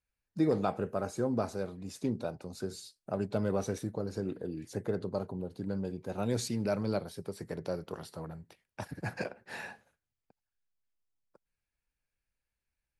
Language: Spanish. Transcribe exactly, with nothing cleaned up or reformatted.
Digo, la preparación va a ser distinta, entonces ahorita me vas a decir cuál es el, el secreto para convertirme en mediterráneo sin darme la receta secreta de tu restaurante.